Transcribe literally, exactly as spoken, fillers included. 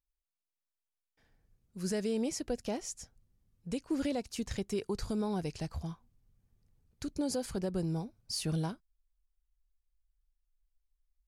Vous avez aimé ce podcast ? Découvrez l'actu traitée autrement avec La Croix. Toutes nos offres d'abonnement sur la